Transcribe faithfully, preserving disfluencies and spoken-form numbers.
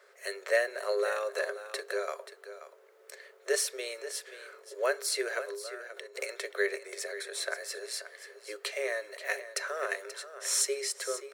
and then allow them to go. This means once you have learned and integrated these exercises, you can, at times, cease to